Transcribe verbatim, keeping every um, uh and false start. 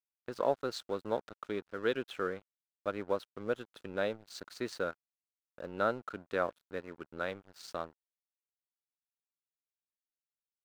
His office was not declared hereditary, but he was permitted to name his successor, and none could doubt that he would name his son.